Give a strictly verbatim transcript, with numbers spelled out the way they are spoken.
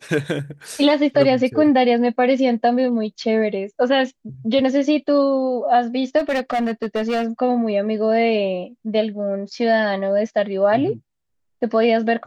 Y las Pero historias muy chévere. secundarias me parecían también muy chéveres. O sea, es- yo no sé si tú has visto, pero cuando tú te hacías como muy amigo de, de algún ciudadano de Stardew Valley, Ujú. te podías ver